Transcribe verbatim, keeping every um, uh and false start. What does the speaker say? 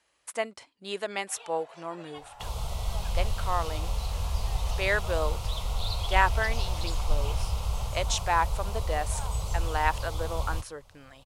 instant, neither man spoke nor moved. Then Carling, spare-built, dapper in evening clothes, edged back from the desk and laughed a little uncertainly.